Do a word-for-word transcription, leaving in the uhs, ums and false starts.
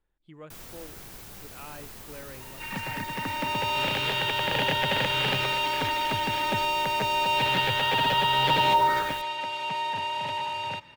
He rushed forward, with eyes glaring like